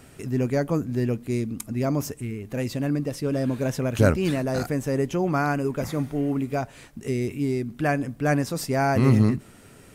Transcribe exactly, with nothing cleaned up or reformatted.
de lo que, ha, de lo que digamos, eh, tradicionalmente ha sido la democracia en la Argentina, claro. la defensa de derechos humanos, educación pública, eh, eh, plan, planes sociales, uh-huh.